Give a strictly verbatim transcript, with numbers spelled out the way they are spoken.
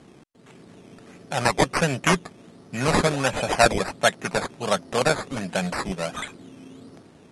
En aquest sentit, no són necessàries pràctiques correctores intensives.